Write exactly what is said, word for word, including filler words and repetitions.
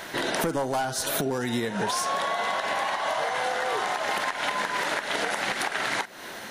for the last four years.